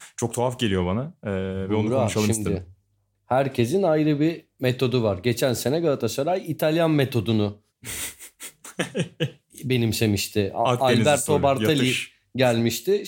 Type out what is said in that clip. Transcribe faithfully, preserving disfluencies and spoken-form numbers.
Çok tuhaf geliyor bana ee, ve onu konuşalım şimdi istedim. Herkesin ayrı bir metodu var. Geçen sene Galatasaray İtalyan metodunu benimsemişti. Akdeniz Alberto Bartali gelmişti.